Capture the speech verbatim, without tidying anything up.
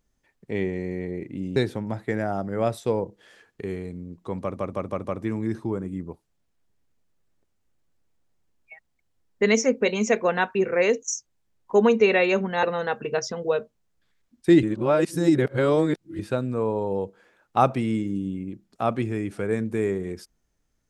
Eh, y eso, más que nada, me baso en compartir un GitHub en equipo. ¿Tenés experiencia con A P I REST? ¿Cómo integrarías una, una aplicación web? Sí, Disney utilizando A P I, A P Is de diferentes